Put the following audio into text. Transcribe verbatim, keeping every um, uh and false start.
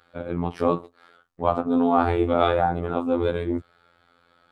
الماتشات، وأعتقد إن هو هيبقى يعني من أفضل المدربين.